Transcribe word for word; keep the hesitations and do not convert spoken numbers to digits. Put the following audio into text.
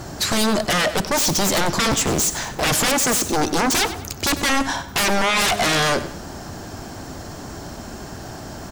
between uh, ethnicities and countries. Uh, for instance, in India, people are more uh,